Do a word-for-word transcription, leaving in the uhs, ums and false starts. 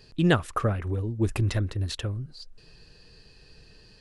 "Enough," cried Will, with contempt in his tones.